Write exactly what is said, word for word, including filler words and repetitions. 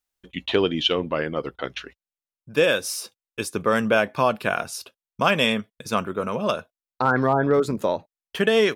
utilities owned by another country. This is the Burn Bag Podcast. My name is Andrew Gonoella. I'm Ryan Rosenthal. Today,